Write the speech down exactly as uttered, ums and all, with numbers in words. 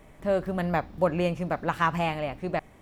เธอคือมันแบบบทเรียนคือแบบราคาแพงเลยอะคือแบบ